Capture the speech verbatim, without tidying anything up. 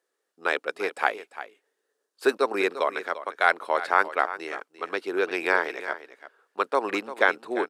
ในประเทศไทยซึ่งต้องเรียนก่อนนะครับว่าการขอช้างกลับเนี่ยมันไม่ใช่เรื่องง่ายๆนะครับมันต้องลิ้นการทูต